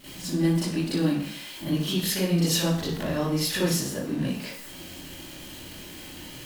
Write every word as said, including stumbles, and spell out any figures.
it's meant to be doing, and it keeps getting disrupted by all these choices that we make.